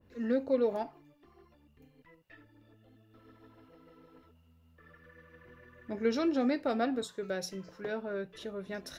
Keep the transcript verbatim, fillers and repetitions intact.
le colorant. Donc le jaune, j'en mets pas mal parce que bah, c'est une couleur euh, qui revient très